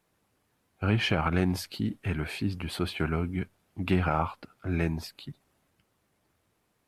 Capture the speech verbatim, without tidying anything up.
Richard Lenski est le fils du sociologue Gerhard Lenski.